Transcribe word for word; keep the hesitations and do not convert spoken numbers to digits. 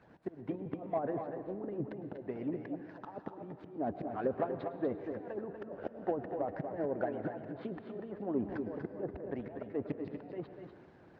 Din palmaresul unei puntedeli a Poliției Naționale franceze, care lucrează împotriva crimei organizate și turismului.